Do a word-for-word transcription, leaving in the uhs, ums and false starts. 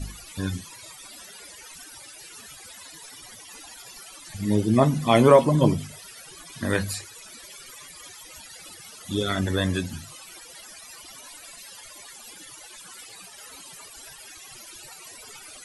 Evet. O zaman Aynur ablam olur. Evet. Yani bence de.